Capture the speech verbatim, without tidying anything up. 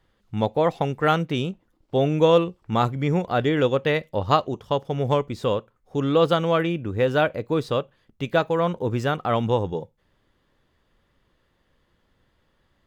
মকৰ সংক্ৰান্তি, পোংগল, মাঘ বিহু আদিৰ লগতে অহা উৎসৱসমূহৰ পিছত ষোল্ল জানুৱাৰী, দুহেজাৰ একৈশত টীকাকৰণ অভিযান আৰম্ভ হ'ব।